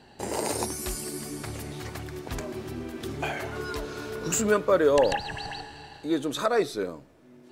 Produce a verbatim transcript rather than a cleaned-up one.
국수 면발이요. 이게 좀 살아있어요.